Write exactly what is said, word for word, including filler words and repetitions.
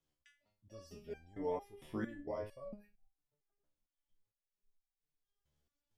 Does the venue offer free Wi-Fi?